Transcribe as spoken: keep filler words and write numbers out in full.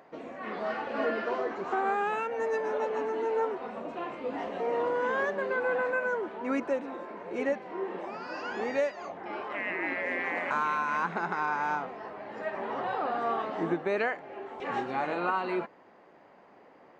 You eat it. Eat it. Eat it. Ah. Is it bitter? You got a lollipop.